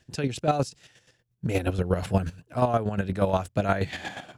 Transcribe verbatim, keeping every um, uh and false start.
Tell your spouse, man, it was a rough one. Oh, I wanted to go off, but I,